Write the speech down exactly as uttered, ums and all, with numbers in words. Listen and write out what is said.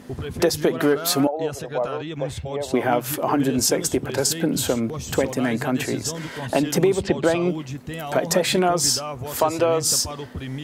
District groups from all over the world. We have one hundred sixty participants from twenty-nine countries. And to be able to bring practitioners, funders,